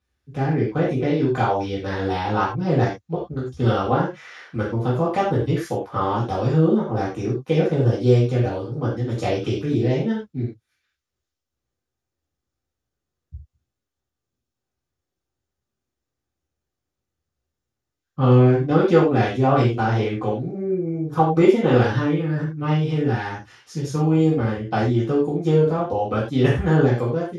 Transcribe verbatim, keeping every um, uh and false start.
Cái request thì cái yêu cầu gì mà lạ lẫm hay là bất ngờ ngờ quá, mình cũng phải có cách mình thuyết phục họ đổi hướng hoặc là, kiểu, kéo theo thời gian cho đội của mình để mà chạy kịp cái dự án á. Ừm. Ờ, nói chung là do hiện tại thì cũng hông biết cái này là hay may hay là x xui mà tại vì tôi cũng chưa có bộ bịch gì á nên là cũng có